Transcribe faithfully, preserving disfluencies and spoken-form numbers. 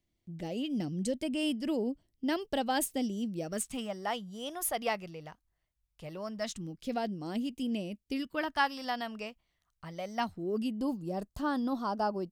Guide ನಮ್ ಜೊತೆಗೇ ಇದ್ರೂ ನಮ್ ಪ್ರವಾಸ್ದಲ್ಲಿ ವ್ಯವಸ್ಥೆಯೆಲ್ಲ ಏನೂ ಸರ್ಯಾಗಿರ್ಲಿಲ್ಲ. ಕೆಲವೊಂದಷ್ಟ್ ಮುಖ್ಯವಾದ್ ಮಾಹಿತಿನೇ ತಿಳ್ಕೊಳಕ್ಕಾಗ್ಲಿಲ್ಲ ನಮ್ಗೆ, ಅಲ್ಲೆಲ್ಲ ಹೋಗಿದ್ದೂ ವ್ಯರ್ಥ ಅನ್ನೋ ಹಾಗಾಗೋಯ್ತು.